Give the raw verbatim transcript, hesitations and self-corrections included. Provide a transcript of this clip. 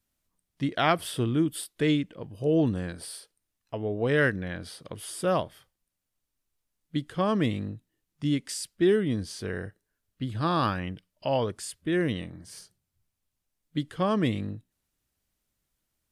the absolute state of wholeness, of awareness, of self, becoming the experiencer behind all experience, becoming